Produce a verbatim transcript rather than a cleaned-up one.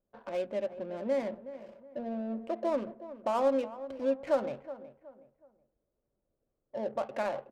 아이들을 보면은 음, 조금 마음이 불편해. 어, 막, 그러니까